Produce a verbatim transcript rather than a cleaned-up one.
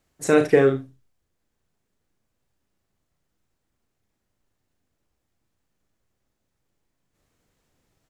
سنة كام؟